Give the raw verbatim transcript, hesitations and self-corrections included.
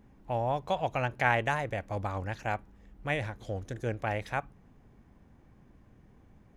อ๋อก็ออกกำลังกายได้แบบเบาๆนะครับไม่หักโหมจนเกินไปครับ